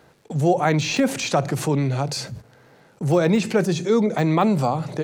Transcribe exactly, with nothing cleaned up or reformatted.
wo ein Shift stattgefunden hat, wo er nicht plötzlich irgendein Mann war, der